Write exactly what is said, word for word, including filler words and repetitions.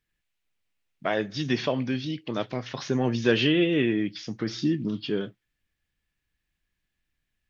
Bah, elle dit des formes de vie qu'on n'a pas forcément envisagées et qui sont possibles. Donc, euh,